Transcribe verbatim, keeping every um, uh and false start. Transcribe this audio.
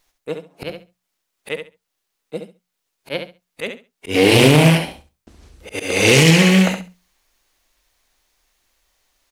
え、え、え、え、え、え、ええ。ええ。